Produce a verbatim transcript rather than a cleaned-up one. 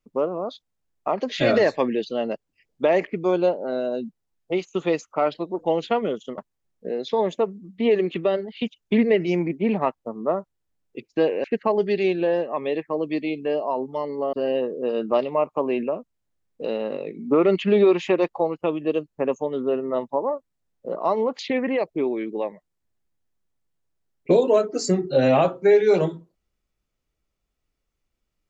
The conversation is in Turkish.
var. Artık şey de Evet. yapabiliyorsun hani. Belki böyle e, face to face karşılıklı konuşamıyorsun. E, sonuçta diyelim ki ben hiç bilmediğim bir dil hakkında işte Afrikalı biriyle, Amerikalı biriyle, Almanla, e, Danimarkalıyla e, görüntülü görüşerek konuşabilirim telefon üzerinden falan. E, anlık çeviri yapıyor uygulama. Doğru haklısın. E, hak veriyorum.